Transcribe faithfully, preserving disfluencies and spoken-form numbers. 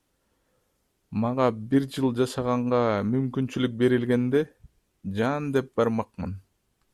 Мага бир жыл жашаганга мүмкүнчүлүк берилгенде, жан деп бармакмын.